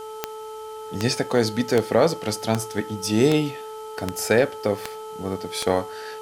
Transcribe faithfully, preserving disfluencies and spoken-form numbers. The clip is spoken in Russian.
Есть такая сбитая фраза: пространство идей, концептов, вот это все.